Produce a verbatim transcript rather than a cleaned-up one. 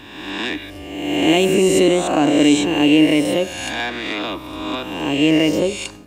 Life Insurance Corporation, again right side, again right side.